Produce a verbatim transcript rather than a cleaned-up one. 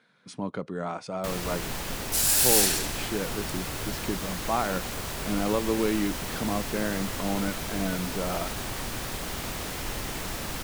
smoke up your ass. I was like, holy shit, this is this kid's on fire. And I love the way you come out there and own it. And uh,